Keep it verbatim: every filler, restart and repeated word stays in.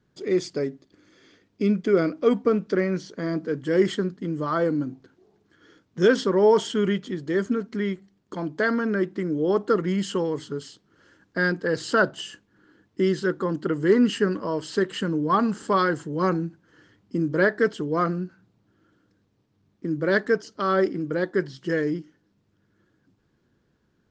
estate into an open trench and adjacent environment. This raw sewage is definitely contaminating water resources, and as such is a contravention of section one fifty-one in brackets one, in brackets I, in brackets J,